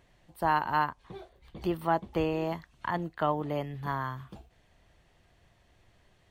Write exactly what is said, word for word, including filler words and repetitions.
Caah tivate an ko len hna.